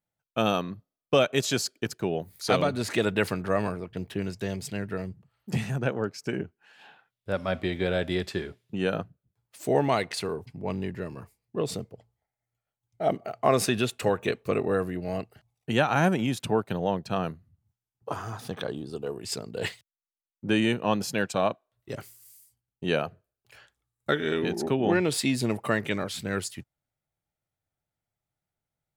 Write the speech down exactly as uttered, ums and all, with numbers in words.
Um, but it's just it's cool. So how about just get a different drummer that can tune his damn snare drum? Yeah, that works too. That might be a good idea too. Yeah, four mics or one new drummer. Real simple. Um, honestly, just torque it, put it wherever you want. Yeah, I haven't used torque in a long time. I think I use it every Sunday. Do you on the snare top? Yeah, yeah. I, it's cool. We're in a season of cranking our snares to